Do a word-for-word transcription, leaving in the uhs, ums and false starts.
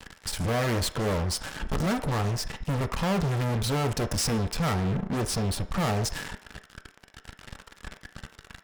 various girls, but likewise he recalled having observed at the same time, with some surprise,